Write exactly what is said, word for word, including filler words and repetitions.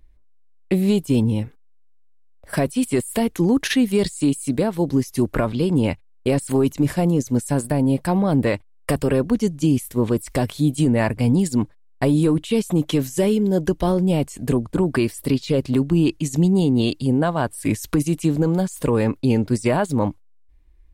Введение. Хотите стать лучшей версией себя в области управления и освоить механизмы создания команды, которая будет действовать как единый организм, а ее участники взаимно дополнять друг друга и встречать любые изменения и инновации с позитивным настроем и энтузиазмом?